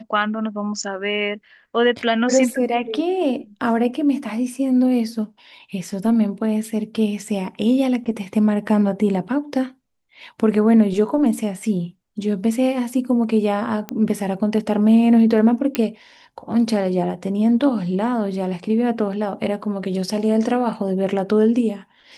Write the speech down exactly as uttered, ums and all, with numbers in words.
cuándo nos vamos a ver, o de plano Pero siento ¿será que, que ahora que me estás diciendo eso, eso también puede ser que sea ella la que te esté marcando a ti la pauta? Porque bueno, yo comencé así. Yo empecé así como que ya a empezar a contestar menos y todo lo demás porque, concha, ya la tenía en todos lados, ya la escribía a todos lados. Era como que yo salía del trabajo de verla todo el día.